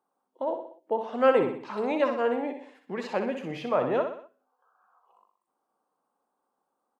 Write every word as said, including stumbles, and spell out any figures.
어? 뭐 하나님, 당연히 하나님이 우리 삶의 중심 아니야?